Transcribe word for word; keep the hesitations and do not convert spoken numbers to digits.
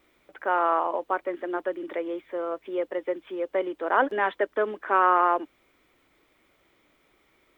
ca o parte însemnată dintre ei să fie prezenți pe litoral. Ne așteptăm ca